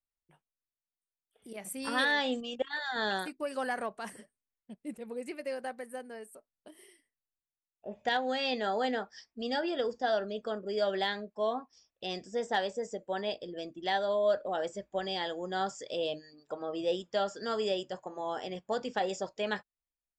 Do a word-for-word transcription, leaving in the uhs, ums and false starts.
Y así, Ay, mira. así cuelgo la ropa. ¿Viste? Porque siempre tengo que estar pensando eso. Está bueno, bueno, mi novio le gusta dormir con ruido blanco, entonces a veces se pone el ventilador o a veces pone algunos em, como videitos, no videitos, como en Spotify esos temas